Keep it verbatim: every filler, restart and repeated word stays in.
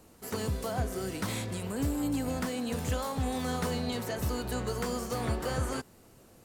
Позорі, ні ми, ні вони, ні в чому не винні, вся суть у безглуздому казу.